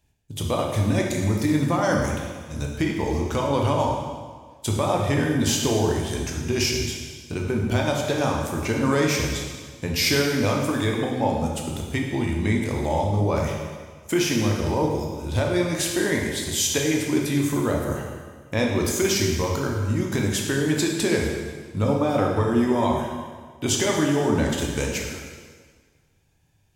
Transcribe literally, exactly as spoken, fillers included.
It's about connecting with the environment and the people who call it home. It's about hearing the stories and traditions that have been passed down for generations and sharing unforgettable moments with the people you meet along the way. Fishing like a local is having an experience that stays with you forever. And with Fishing Booker, you can experience it too, no matter where you are. Discover your next adventure.